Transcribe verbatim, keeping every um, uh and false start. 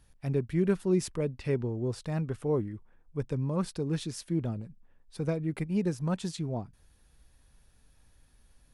and a beautifully spread table will stand before you with the most delicious food on it, so that you can eat as much as you want.